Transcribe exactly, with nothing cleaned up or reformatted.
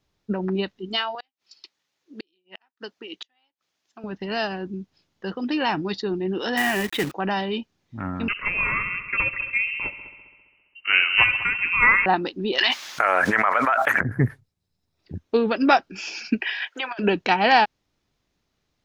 đồng nghiệp với nhau ấy, bị áp lực, bị stress. Xong rồi thế là tớ không thích làm môi trường đấy nữa, thế là nó chuyển qua đây. À. Nhưng làm bệnh viện ấy. Ờ, nhưng mà vẫn bận. Ừ, vẫn bận. Nhưng mà được cái là